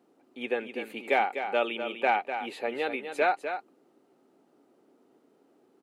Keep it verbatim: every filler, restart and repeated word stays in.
identificar, delimitar i senyalitzar